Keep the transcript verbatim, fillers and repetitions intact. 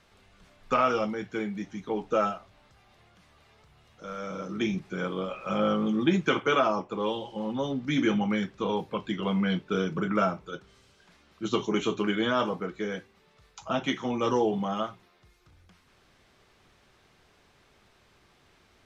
tale da mettere in difficoltà uh, l'Inter. Uh, L'Inter peraltro non vive un momento particolarmente brillante, questo occorre sottolinearlo, perché anche con la Roma